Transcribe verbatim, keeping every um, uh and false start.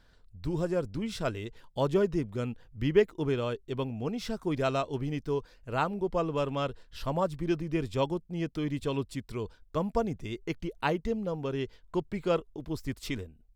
দুহাজার দুই সালে অজয় দেবগন, বিবেক ওবেরয় এবং মনীষা কৈরালা অভিনীত রাম গোপাল বর্মার সমাজবিরোধীদের জগৎ নিয়ে তৈরি চলচ্চিত্র কোম্পানিতে একটি আইটেম নম্বরে কোপ্পিকর উপস্থিত ছিলেন।